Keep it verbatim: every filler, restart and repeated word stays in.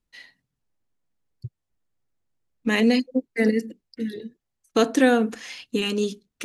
مع انها كانت فترة، يعني